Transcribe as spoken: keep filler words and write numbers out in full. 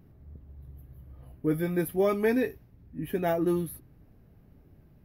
Within this one minute, you should not lose